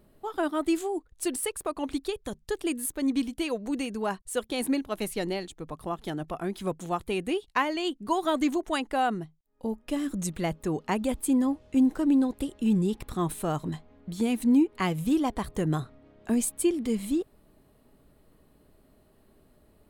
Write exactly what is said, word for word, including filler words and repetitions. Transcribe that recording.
Un rendez-vous. Tu le sais que c'est pas compliqué, t'as toutes les disponibilités au bout des doigts. Sur quinze mille professionnels, je peux pas croire qu'il n'y en a pas un qui va pouvoir t'aider. Allez, go rendez-vous point com. Au cœur du plateau, à Gatineau, une communauté unique prend forme. Bienvenue à Ville Appartement. Un style de vie